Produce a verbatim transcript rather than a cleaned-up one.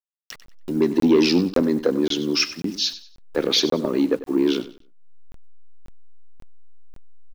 Em vendria juntament amb els meus fills per la seva maleïda puresa.